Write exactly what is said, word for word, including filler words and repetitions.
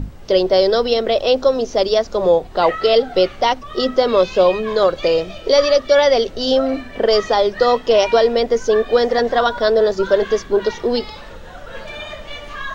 treinta de noviembre en comisarías como Cauquel, Petacc y Temozón Norte. La directora del I M S S resaltó que actualmente se encuentran trabajando en los diferentes puntos ubicados